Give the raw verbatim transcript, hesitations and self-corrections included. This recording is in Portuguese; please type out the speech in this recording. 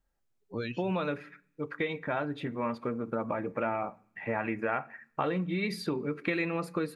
Pô, hoje. mano, eu eu fiquei em casa, tive umas coisas do trabalho pra realizar. Além disso, eu fiquei lendo umas coisas